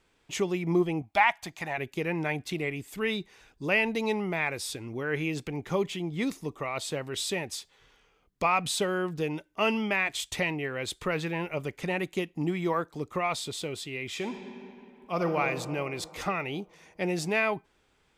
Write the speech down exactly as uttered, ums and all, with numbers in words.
Eventually moving back to Connecticut in nineteen eighty-three, landing in Madison, where he has been coaching youth lacrosse ever since. Bob served an unmatched tenure as president of the Connecticut-New York Lacrosse Association, otherwise known as Connie, and is now